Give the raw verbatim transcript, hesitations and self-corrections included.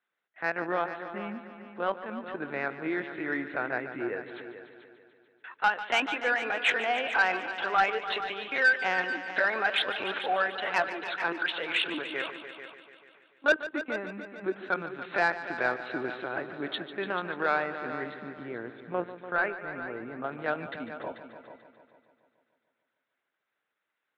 Hannah Rothstein, welcome to the Van Leer series on ideas. Uh, thank you very much, Renee. I'm delighted to be here and very much looking forward to having this conversation with you. Let's begin with some of the facts about suicide, which has been on the rise in recent years, most frighteningly among young people.